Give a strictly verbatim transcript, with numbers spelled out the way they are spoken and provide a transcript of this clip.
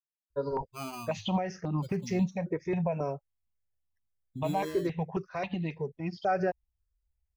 करो, हाँ कस्टमाइज करो, फिर कस्टमर। चेंज करके फिर बनाओ। बना के हम्म। देखो, खुद खा के देखो, टेस्ट आ जाए।